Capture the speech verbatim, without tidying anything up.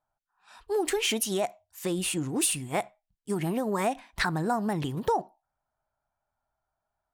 暮春时节，飞絮如雪，有人认为它们浪漫灵动。